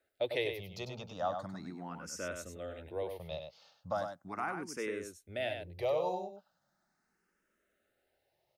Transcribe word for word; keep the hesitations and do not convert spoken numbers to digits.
okay, if you didn't get the outcome that you want, assess and learn and grow from it. But what I would say is, man, go